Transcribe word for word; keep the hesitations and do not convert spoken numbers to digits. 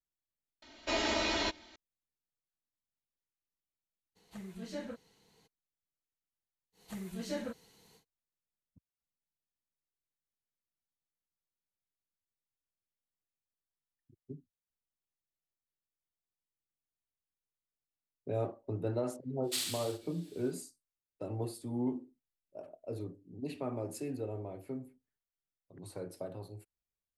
Ja, und wenn das dann halt mal fünf ist, dann musst du, äh, also nicht mal mal zehn, sondern mal fünf, dann musst du halt zweitausend.